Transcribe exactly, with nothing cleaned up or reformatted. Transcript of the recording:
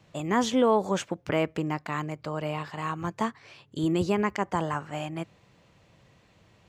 Ένας λόγος που πρέπει να κάνετε ωραία γράμματα είναι για να καταλαβαίνετε